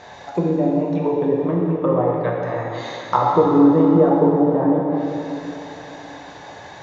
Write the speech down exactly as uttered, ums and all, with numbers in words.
तो विद्यालय की वो प्लेसमेंट भी प्रोवाइड करते हैं। आपको बोल दें कि आपको वैज्ञानिक